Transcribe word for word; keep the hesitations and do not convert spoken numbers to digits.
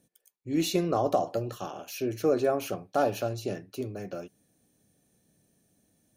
鱼腥脑岛灯塔是浙江省岱山县境内的。